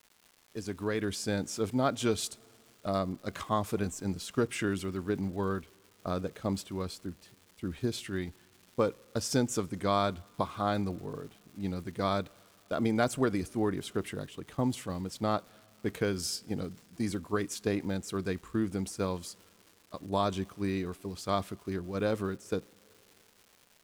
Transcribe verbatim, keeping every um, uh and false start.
is a greater sense of not just um, a confidence in the scriptures or the written word uh, that comes to us through, t- through history, but a sense of the God behind the word. You know, the God, I mean, that's where the authority of scripture actually comes from. It's not because, you know, these are great statements or they prove themselves logically or philosophically or whatever. It's that